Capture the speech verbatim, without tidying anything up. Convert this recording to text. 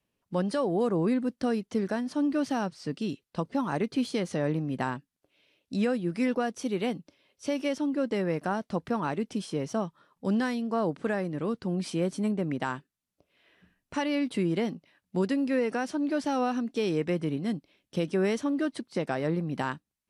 먼저 오월 오일부터 이틀간 선교사 합숙이 덕평 알유티씨에서 열립니다. 이어 육일과 칠일엔 세계 선교대회가 덕평 알유티씨에서 온라인과 오프라인으로 동시에 진행됩니다. 팔일 주일엔 모든 교회가 선교사와 함께 예배드리는 개교회 선교축제가 열립니다.